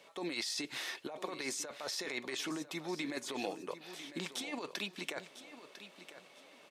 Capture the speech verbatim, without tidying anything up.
messi, la prodezza passerebbe sulle tivù di mezzo mondo. Il Chievo triplica